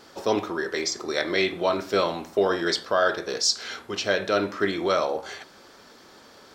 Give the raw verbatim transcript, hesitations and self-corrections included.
film career basically. I made one film four years prior to this, which had done pretty well.